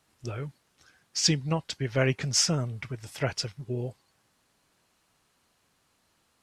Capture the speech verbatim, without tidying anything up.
though, seemed not to be very concerned with the threat of war.